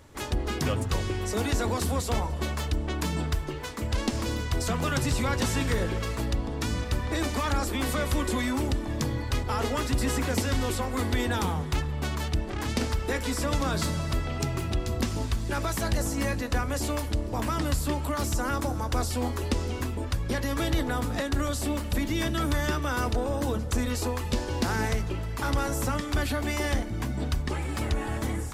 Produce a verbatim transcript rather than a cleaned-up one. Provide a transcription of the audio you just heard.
dot com. So this is a gospel song. So I'm going to teach you how to sing it. If God has been faithful to you, I want you to sing the same song with me now. Thank you so much. Nabasa kesi yede dameso, wamame so cross amo mabaso. Yede meni nam enroso, video no he ama wo ntiriso. Ai, aman sam mesha me.